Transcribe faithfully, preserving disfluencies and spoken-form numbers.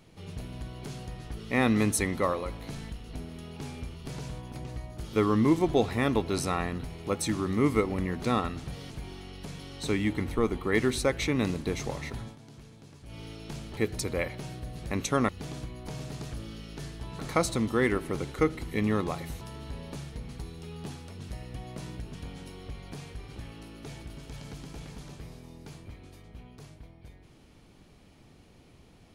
and mincing garlic. The removable handle design lets you remove it when you're done, so you can throw the grater section in the dishwasher. Hit today and turn a custom grater for the cook in your life.